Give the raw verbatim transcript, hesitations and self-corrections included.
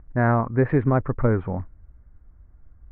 Now, this is my proposal.